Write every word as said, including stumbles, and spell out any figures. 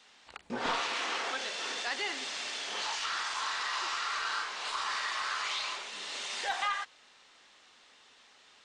Rajan.